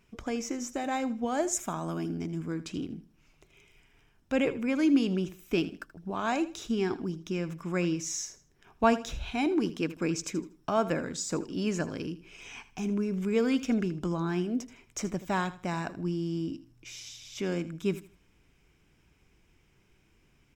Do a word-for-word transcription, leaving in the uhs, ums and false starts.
places that I was following the new routine. But it really made me think, why can't we give grace? Why can we give grace to others so easily? And we really can be blind to the fact that we should give